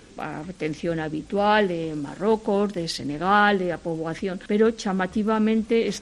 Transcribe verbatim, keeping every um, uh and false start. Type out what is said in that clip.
a retención habitual de Marruecos, de Senegal, de la población, pero llamativamente